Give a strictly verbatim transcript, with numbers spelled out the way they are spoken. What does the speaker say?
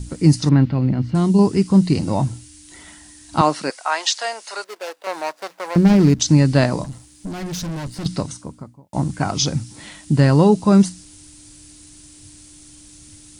instrumentalni ansambl i Continuo. Alfred Einstein tvrdi da je to Mozartovo najličnije delo, najviše mozartovsko, kako on kaže, delo u kojem